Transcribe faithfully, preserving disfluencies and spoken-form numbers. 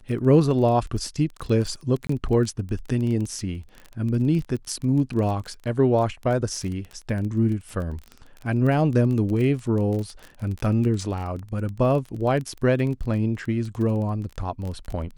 It rose aloft with steep cliffs looking towards the Bithynian Sea, and beneath its smooth rocks, ever washed by the sea, stand rooted firm. And round them the wave rolls and thunders loud, but above, wide-spreading plane trees grow on the topmost point.